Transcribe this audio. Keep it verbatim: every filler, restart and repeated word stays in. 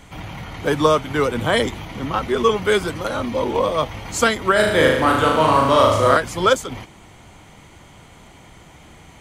they'd love to do it. And hey, there might be a little visit. Man, little uh, Saint Redhead might jump on our bus. All right, so listen.